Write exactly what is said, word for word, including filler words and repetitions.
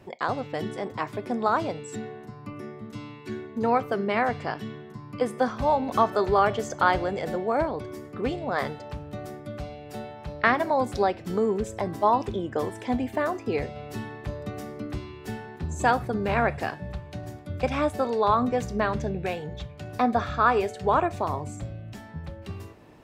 elephants and African lions. North America is the home of the largest island in the world, Greenland. Animals like moose and bald eagles can be found here. South America. It has the longest mountain range and the highest waterfalls.